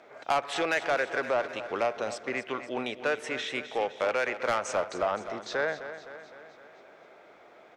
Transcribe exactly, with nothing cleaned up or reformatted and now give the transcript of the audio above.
Acțiune care trebuie articulată în spiritul unității și cooperării transatlantice,